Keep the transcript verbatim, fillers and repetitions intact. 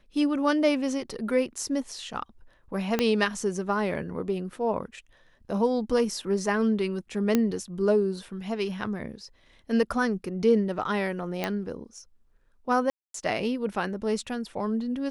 He would one day visit a great smith's shop, where heavy masses of iron were being forged, the whole place resounding with tremendous blows from heavy hammers, and the clank and din of iron on the anvils. While the next day he would find the place transformed into a